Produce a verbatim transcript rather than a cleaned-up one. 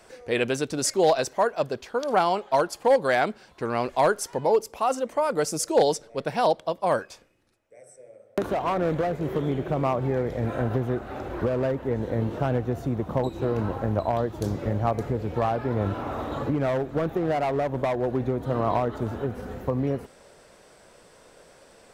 Paid a visit to the school as part of the Turnaround Arts program. Turnaround Arts promotes positive progress in schools with the help of art. It's an honor and blessing for me to come out here and, and visit Red Lake and, and kind of just see the culture and, and the arts and, and how the kids are thriving. And, you know, one thing that I love about what we do at Turnaround Arts is, is for me, it's